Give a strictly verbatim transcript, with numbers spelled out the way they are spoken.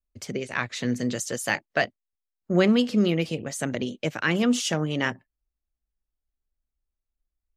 to these actions in just a sec. But when we communicate with somebody, if I am showing up